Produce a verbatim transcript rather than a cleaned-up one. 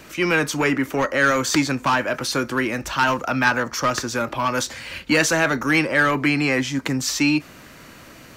A few minutes away before Arrow Season five, Episode three, entitled A Matter of Trust, is upon us. Yes, I have a Green Arrow beanie, as you can see.